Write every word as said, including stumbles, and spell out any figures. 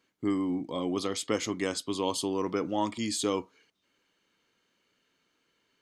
who uh, was our special guest, was also a little bit wonky. So